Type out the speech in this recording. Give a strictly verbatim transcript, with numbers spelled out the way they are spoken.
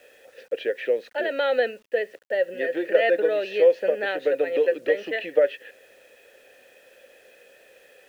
Znaczy jak Śląsk... Ale mamy, to jest pewne, nie wygra srebro tego jest nasze, będą do, doszukiwać